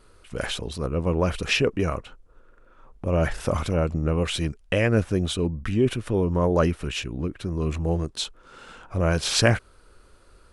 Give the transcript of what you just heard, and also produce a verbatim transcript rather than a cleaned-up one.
vessels that ever left a shipyard, but I thought I had never seen anything so beautiful in my life as she looked in those moments, and I had certainly